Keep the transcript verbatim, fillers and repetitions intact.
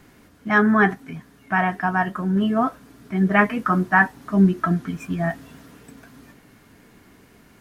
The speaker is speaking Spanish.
La muerte, para acabar conmigo, tendrá que contar con mi complicidad.